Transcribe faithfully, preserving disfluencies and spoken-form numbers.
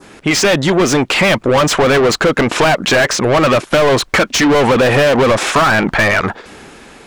He said you was in camp once where they was cooking flapjacks and one of the fellows cut you over the head with a frying pan.